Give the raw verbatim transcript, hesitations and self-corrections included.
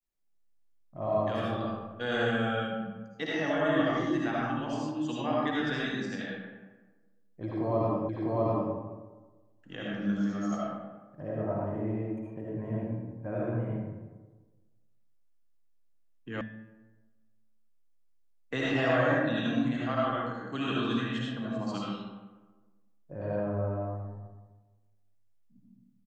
اه. يلا. آم، ايه الحيوان الوحيد اللي عنده بصمة صباع كده زي الإنسان؟ الكوالا الكوالا. يا ابن الذين صح. عيب عليك، اتنين تلاتة اتنين. يلا. ايه الحيوان اللي ممكن يحرك كل أذنيه بشكل منفصل؟ آه